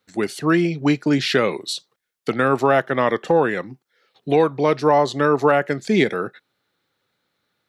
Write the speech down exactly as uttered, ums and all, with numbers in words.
with three weekly shows: the Nerve-Rackin' Auditorium, Lord Bloodraw's Nerve-Rackin' Theater,